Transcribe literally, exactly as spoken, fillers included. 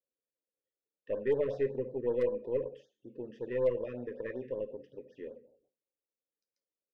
També va ser procurador en Corts i conseller del Banc de Crèdit a la Construcció.